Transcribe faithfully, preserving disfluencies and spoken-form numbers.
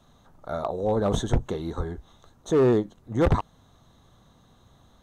呃、我有少少忌佢，即係如果拍